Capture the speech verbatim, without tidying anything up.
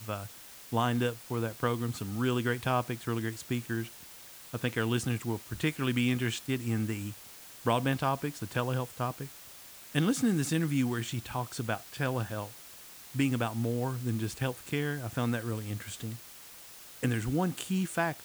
uh, lined up for that program. Some really great topics, really great speakers. I think our listeners will particularly be interested in the broadband topics, the telehealth topic. And listen to this interview where she talks about telehealth being about more than just healthcare. I found that really interesting. And there's one key fact